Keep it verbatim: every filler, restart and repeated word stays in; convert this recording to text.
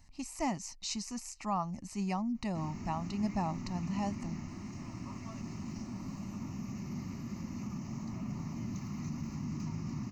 He says she's as strong as a young doe bounding about on the heather.